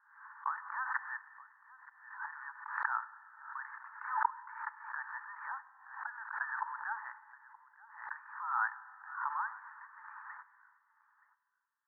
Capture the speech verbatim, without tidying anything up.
और क्या करना हर व्यक्ति का परिस्थितियों को देखने का नजरिया अलग अलग होता है। कई बार हमारी जिंदगी में